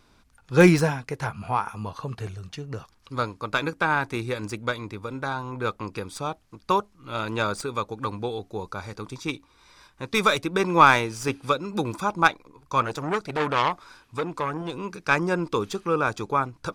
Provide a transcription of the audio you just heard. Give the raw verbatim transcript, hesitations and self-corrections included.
gây ra cái thảm họa mà không thể lường trước được. Vâng, còn tại nước ta thì hiện dịch bệnh thì vẫn đang được kiểm soát tốt nhờ sự vào cuộc đồng bộ của cả hệ thống chính trị. Tuy vậy thì bên ngoài dịch vẫn bùng phát mạnh, còn ở trong nước thì đâu đó vẫn có những cái cá nhân tổ chức lơ là chủ quan, thậm